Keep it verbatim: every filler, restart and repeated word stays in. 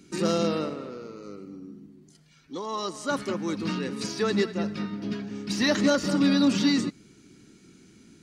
Но завтра будет уже все не так. Всех нас выведут в жизнь.